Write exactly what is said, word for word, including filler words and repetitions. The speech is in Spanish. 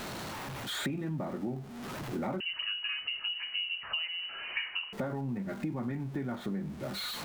Sin embargo, largaron negativamente las ventas.